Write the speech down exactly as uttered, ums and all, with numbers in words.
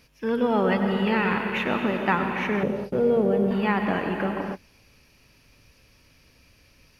斯洛文尼亚社会党是斯洛文尼亚的一个共